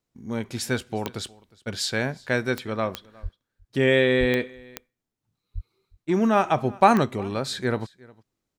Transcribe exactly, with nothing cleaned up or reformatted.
με κλειστές πόρτες περσέ, κάτι τέτοιο, κατάλαβες. Και ήμουνα από πάνω κιόλας,